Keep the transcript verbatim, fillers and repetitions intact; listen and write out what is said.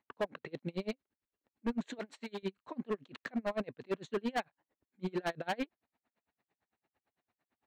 ของประเทศนี้หนึ่งส่วนสี่ของธุรกิจขั้นน้อยในประเทศออสเตรเลียมีรายได้